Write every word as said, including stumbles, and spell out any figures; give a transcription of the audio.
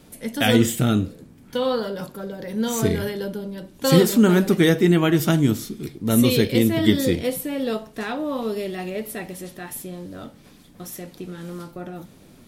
Estos Ahí están. Todos los colores, no sí. los del otoño. Todos sí, es un evento colores. que ya tiene varios años dándose sí, aquí en Poughkeepsie. Es el octavo Guelaguetza que se está haciendo, o séptima, no me acuerdo.